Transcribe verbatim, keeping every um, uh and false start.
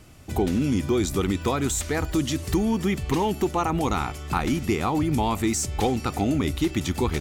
Com um e dois dormitórios perto de tudo e pronto para morar, a Ideal Imóveis conta com uma equipe de corretores